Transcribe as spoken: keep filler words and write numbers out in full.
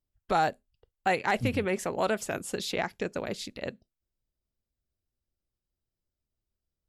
but like I think mm-hmm. it makes a lot of sense that she acted the way she did.